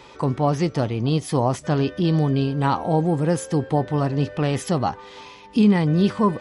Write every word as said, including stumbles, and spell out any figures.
Kompozitori nisu ostali imuni na ovu vrstu popularnih plesova i na njihov